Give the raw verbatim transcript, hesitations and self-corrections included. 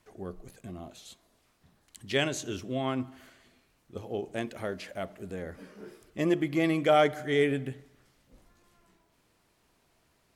to work within us. Genesis one, the whole entire chapter there. In the beginning, God created